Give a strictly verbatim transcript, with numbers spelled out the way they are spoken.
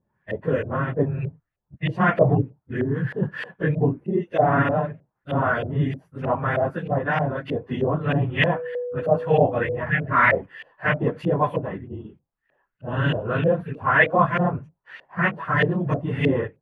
ให้เกิดมาเป็นนิชาตบุตรหรือเป็นบุตรที่จะมีสมัยแล้วซึ่งรายได้แล้วเกียรติยศอะไรอย่างเงี้ยแล้วก็โชคอะไรเงี้ยห้ามทายห้ามเปรียบเทียบว่าคนไหนดีอ่าแล้วเรื่องสุดท้ายก็ห้ามห้ามทายเรื่องอุบัติเหตุ